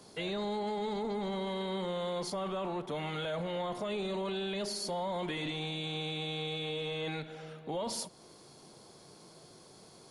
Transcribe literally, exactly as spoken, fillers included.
إن صبرتم لهو خير للصابرين.